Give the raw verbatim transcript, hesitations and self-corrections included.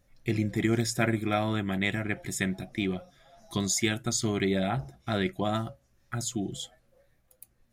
El interior está arreglado de manera representativa, con cierta sobriedad adecuada a su uso.